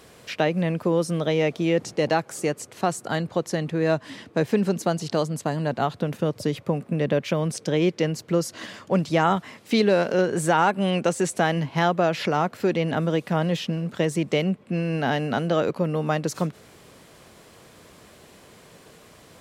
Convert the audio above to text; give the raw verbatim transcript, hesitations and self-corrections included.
steigenden Kursen reagiert. Der DAX jetzt fast ein Prozent höher bei fünfundzwanzigtausendzweihundertachtundvierzig Punkten. Der Dow Jones dreht ins Plus. Und ja, viele äh, sagen, das ist ein herber Schlag für den amerikanischen Präsidenten. Ein anderer Ökonom meint, es kommt